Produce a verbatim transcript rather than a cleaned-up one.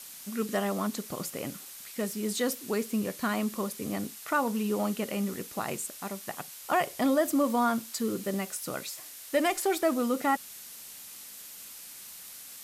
group that I want to post in, because it's just wasting your time posting and probably you won't get any replies out of that. All right, and let's move on to the next source. The next source that we'll look at